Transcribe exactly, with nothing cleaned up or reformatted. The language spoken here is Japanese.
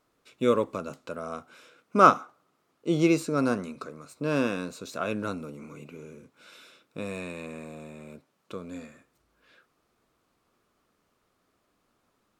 ヨーロッパだったらまあイギリスが何人かいますね。そしてアイルランドにもいる。えー、っとね